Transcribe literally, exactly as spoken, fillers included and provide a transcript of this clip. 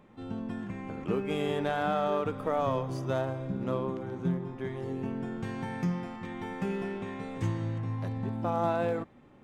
looking out across that northern dream. And if I